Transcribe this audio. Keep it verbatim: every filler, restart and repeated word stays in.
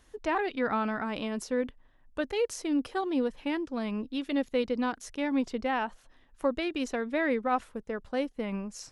"Doubt it, Your Honor," I answered, "but they'd soon kill me with handling, even if they did not scare me to death, for babies are very rough with their playthings."